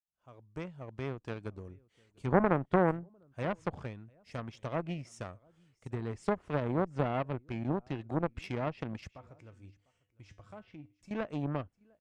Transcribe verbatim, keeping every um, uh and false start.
הרבה הרבה יותר גדול. כי רומן אנטון היה סוכן שהמשטרה גייסה כדי לאסוף ראיות זהב על פעילות ארגון הפשיעה של משפחת לוי. משפחה שהטילה אימה